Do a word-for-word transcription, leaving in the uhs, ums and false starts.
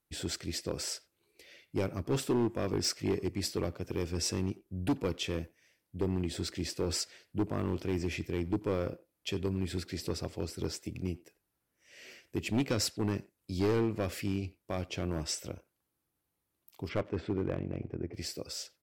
Iisus Hristos. Iar apostolul Pavel scrie epistola către Efeseni după ce Domnul Iisus Hristos, după anul treizeci și trei, după ce Domnul Iisus Hristos a fost răstignit. Deci Mica spune, El va fi pacea noastră, cu șapte sute de ani înainte de Hristos.